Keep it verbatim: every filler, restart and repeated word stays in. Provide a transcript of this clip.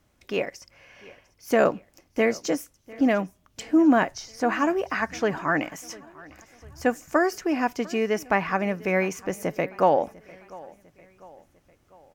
gears. So there's just, you know, too much. So how do we actually harness? So first we have to do this by having a very specific goal.